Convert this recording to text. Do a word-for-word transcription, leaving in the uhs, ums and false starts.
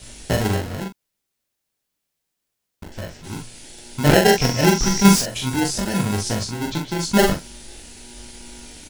Neither can any preconception be a sign of a necessity which exists never.